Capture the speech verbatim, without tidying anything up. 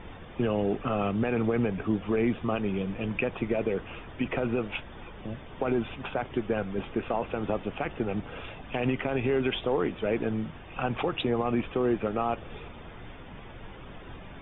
you know, uh, men and women who've raised money and, and get together because of what has affected them, this, this Alzheimer's has affected them, and you kind of hear their stories, right? And unfortunately, a lot of these stories are not